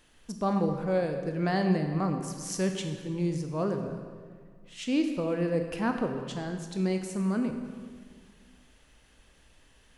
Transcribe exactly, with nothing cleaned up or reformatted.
As Bumble heard that a man named Monks was searching for news of Oliver, she thought it a capital chance to make some money.